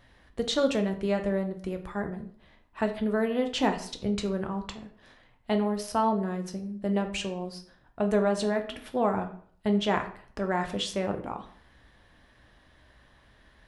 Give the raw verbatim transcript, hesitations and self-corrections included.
The children at the other end of the apartment had converted a chest into an altar, and were solemnizing the nuptials of the resurrected Flora and Jack, the raffish sailor doll.